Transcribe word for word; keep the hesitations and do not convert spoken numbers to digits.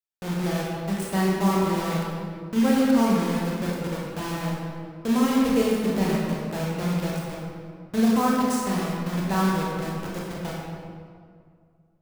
Expand formula. When you culminate the principle of balance, the mind begins to benefit by congestion, and the heart expands and bounded